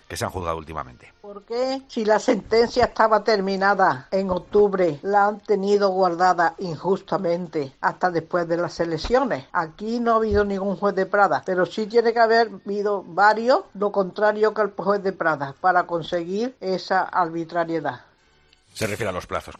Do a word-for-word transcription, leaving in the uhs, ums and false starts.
que se han juzgado últimamente. ¿Por qué, si la sentencia estaba terminada en octubre, la han tenido guardada injustamente hasta después de las elecciones? Aquí no ha habido ningún juez de Prada, pero sí tiene que haber habido varios, lo contrario que el juez de Prada, para conseguir esa arbitrariedad. Se refiere a los plazos, claro.